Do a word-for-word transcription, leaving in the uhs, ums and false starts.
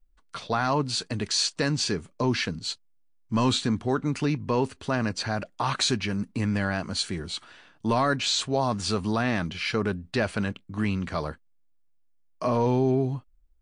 clouds, and extensive oceans. Most importantly, both planets had oxygen in their atmospheres. Large swaths of land showed a definite green color. Oh